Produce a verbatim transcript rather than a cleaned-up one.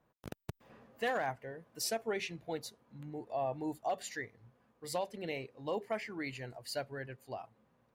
Thereafter, the separation points mo- uh, move upstream, resulting in a low-pressure region of separated flow.